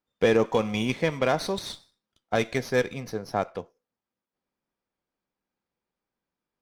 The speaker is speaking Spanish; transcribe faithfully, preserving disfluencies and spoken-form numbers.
Pero con mi hija en brazos hay que ser insensato.